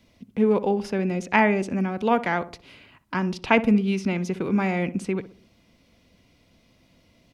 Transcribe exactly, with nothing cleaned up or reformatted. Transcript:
who were also in those areas, and then I would log out and type in the username as if it were my own and see what